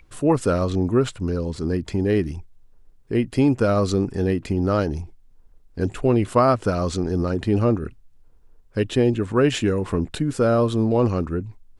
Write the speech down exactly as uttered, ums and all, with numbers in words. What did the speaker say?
four thousand grist mills in eighteen eighty, eighteen thousand in eighteen ninety, and twenty-five thousand in nineteen hundred, a change of ratio from two thousand one hundred